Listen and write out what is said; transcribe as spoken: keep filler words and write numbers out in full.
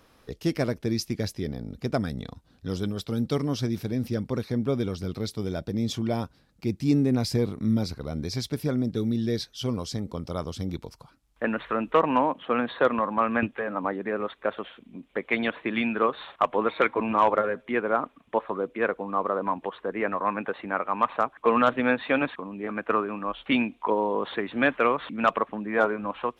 ¿Qué características tienen? ¿Qué tamaño? Los de nuestro entorno se diferencian, por ejemplo, de los del resto de la península, que tienden a ser más grandes. Especialmente humildes son los encontrados en Guipúzcoa. En nuestro entorno suelen ser normalmente, en la mayoría de los casos, pequeños cilindros, a poder ser con una obra de piedra, pozo de piedra con una obra de mampostería, normalmente sin argamasa, con unas dimensiones, con un diámetro de unos cinco o seis metros y una profundidad de unos ocho